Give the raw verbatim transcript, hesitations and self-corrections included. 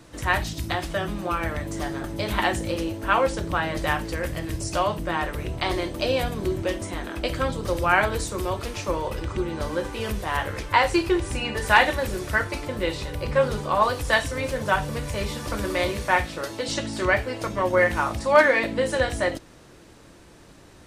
attached F M wire antenna. It has a power supply adapter, an installed battery, and an A M loop antenna. It comes with a wireless remote control, including a lithium battery. As you can see, this item is in perfect condition. It comes with all accessories and documentation from the manufacturer. It ships directly from our warehouse. To order it, visit us at